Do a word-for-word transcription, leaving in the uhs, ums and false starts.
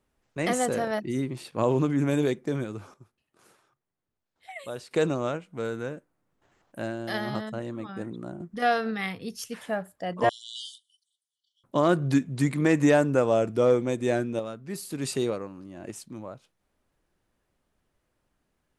Evet, Neyse evet. iyiymiş. Vallahi bunu bilmeni beklemiyordum. Başka ne var böyle ee, Ee, Hatay ne var? yemeklerinden? Dövme, içli köfte. Dö- Ona dü- düğme diyen de var, dövme diyen de var. Bir sürü şey var onun ya, ismi var.